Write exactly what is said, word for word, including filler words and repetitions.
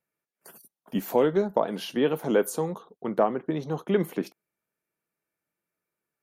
Die Folge war eine schwere Verletzung und damit bin ich noch glimpflich.